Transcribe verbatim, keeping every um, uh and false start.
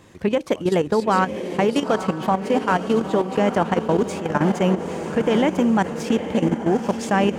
佢一直以嚟都話喺呢個情況之下，要做嘅就係保持冷靜。佢哋咧正密切評估局勢，